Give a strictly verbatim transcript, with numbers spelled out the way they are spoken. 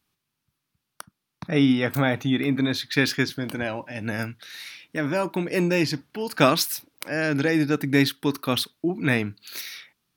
Hey, Jack Meijert hier, internetsuccesgids punt n l en uh, ja, welkom in deze podcast. Uh, de reden dat ik deze podcast opneem